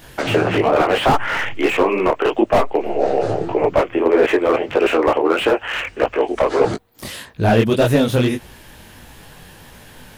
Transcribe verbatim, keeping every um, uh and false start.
encima de la mesa, y eso nos preocupa como, como partido que defiende los intereses de los ourenses, nos preocupa. Creo. La Diputación solicita